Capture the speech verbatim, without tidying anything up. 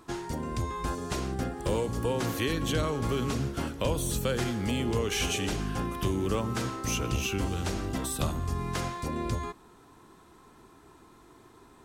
Opowiedziałbym o swej miłości, którą przeżyłem sam.